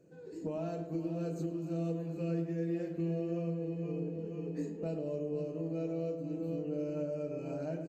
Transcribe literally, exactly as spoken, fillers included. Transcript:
با هر کدوم از روزا میخوای گریه کن، من آروم آروم برات میخونم.